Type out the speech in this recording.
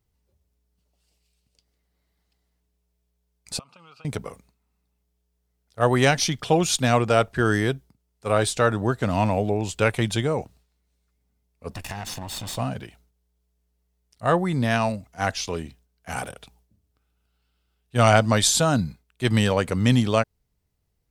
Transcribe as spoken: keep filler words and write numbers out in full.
Something to think about. Are we actually close now to that period that I started working on all those decades ago? Of the cashless society. Are we now actually at it? You know, I had my son give me like a mini lecture